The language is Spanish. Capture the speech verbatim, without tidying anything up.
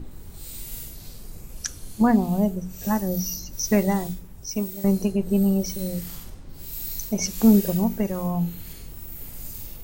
Bueno, a ver, claro, es, es verdad. Simplemente que tienen ese, ese punto, ¿no? Pero